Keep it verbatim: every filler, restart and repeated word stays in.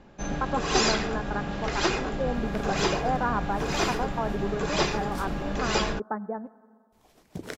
Pas pembangunan transportasi umum di berbagai daerah, apalagi kan kalau di Bogor itu L R T mau dipanjangin